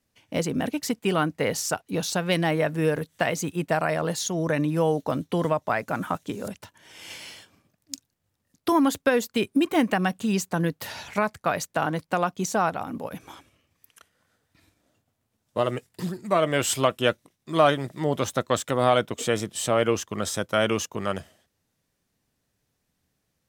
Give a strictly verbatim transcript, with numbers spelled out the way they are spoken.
Esimerkiksi tilanteessa, jossa Venäjä vyöryttäisi itärajalle suuren joukon turvapaikanhakijoita. Tuomas Pöysti, miten tämä kiista nyt ratkaistaan, että laki saadaan voimaan? Valmi- valmiuslakia lain muutosta koskeva hallituksen esitys on eduskunnassa, että eduskunnan